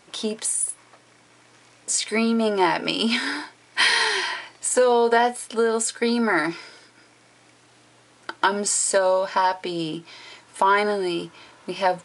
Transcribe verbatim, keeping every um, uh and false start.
keeps screaming at me. So that's Little Screamer. I'm so happy. Finally, we have